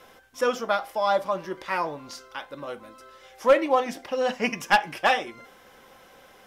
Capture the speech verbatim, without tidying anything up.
Sells for about five hundred pounds at the moment. For anyone who's played that game.